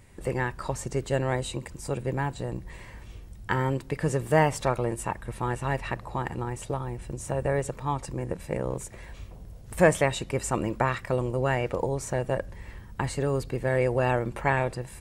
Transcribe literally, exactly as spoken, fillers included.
thing our cosseted generation can sort of imagine. And because of their struggle and sacrifice, I've had quite a nice life. And so there is a part of me that feels, firstly, I should give something back along the way, but also that I should always be very aware and proud of